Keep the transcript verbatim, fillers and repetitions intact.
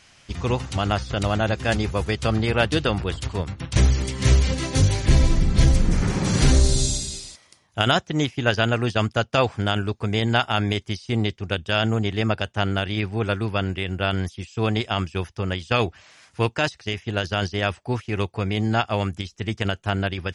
Ikruh manas nawanadakani babetomni radio dombuskum. Anatin'ny filazana loza amin'ny tatao na ny lokomena amin'ny metisin'ny tondradrano ny lemaka Antananarivo lalovan'ny renirano Sisony amin'izao fotoana izao. Voakasika izay filazana izay avokoa ireo komena ao amin'ny distrikana Antananarivo